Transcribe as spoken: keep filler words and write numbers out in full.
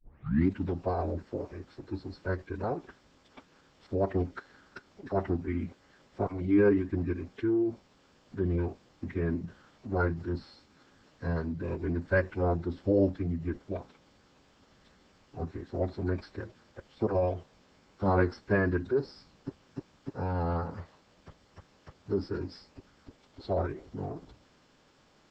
e to the power of four x. So this is factored out. So what will what will be from here? You can get it two. Then you can write this, and uh, when you factor out this whole thing, you get what? Okay. So what's the next step? So now I expanded this. Uh, this is sorry no.